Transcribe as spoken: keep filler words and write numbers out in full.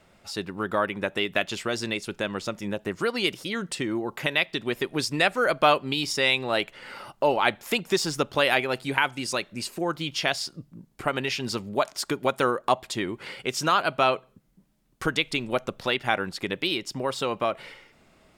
regarding that they that just resonates with them or something that they've really adhered to or connected with. It was never about me saying like, oh, I think this is the play. I like you have these like these four D chess premonitions of what's what they're up to. It's not about predicting what the play pattern's going to be. It's more so about